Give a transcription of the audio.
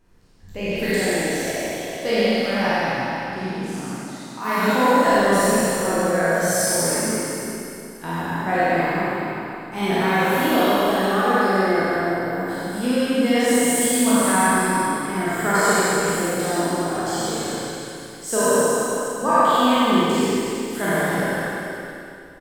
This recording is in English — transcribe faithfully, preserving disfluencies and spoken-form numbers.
Thank you for joining me today. Thank you for having me. Give me this moment. I hope that most people are aware of this story um, right now. And I feel that a lot of women are, are, are viewing this and seeing what's happening and are frustrated because they don't know what to do. So what can we do from here?